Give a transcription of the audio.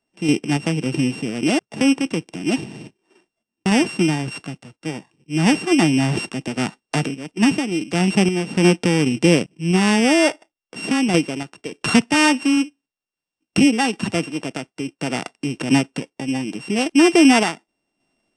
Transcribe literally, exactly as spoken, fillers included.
木正弘先生はね、こういうこと言ったね。直す直す方と直さない直す方があるよ。まさに断捨離もその通りで、直さないじゃなくて、片付けない片付け方って言ったらいいかなって思うんですね。なぜなら、